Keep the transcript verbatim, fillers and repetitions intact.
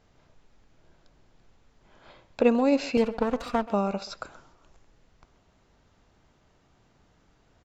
прямой эфир город хабаровск